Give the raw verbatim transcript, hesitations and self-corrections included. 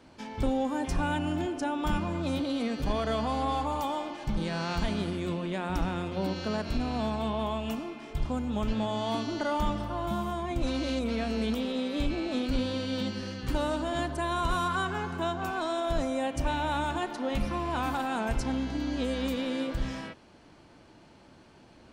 ตัวฉันจะไม่ขอร้องอย่าให้อยู่อย่างอกกลัดน้องทนหม่นมองร้องไห้อย่างนี้เธอจ้าเธออย่าช้าช่วยฆ่าฉันที